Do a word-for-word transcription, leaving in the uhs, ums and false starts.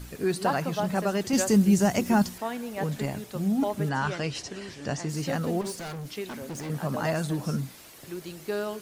der österreichischen Kabarettistin Lisa Eckert und der guten Nachricht, dass sie sich an Ostern vom Eiersuchen